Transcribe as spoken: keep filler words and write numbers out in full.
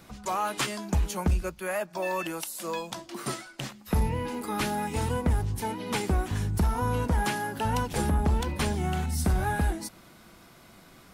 빠진 종이가 돼버렸어. 봄과 여름이었던 네가 떠나가 겨울뿐이야.